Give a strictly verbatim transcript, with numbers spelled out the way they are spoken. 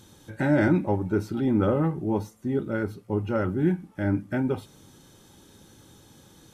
The end of the cylinder was still as Ogilvy and Anderson.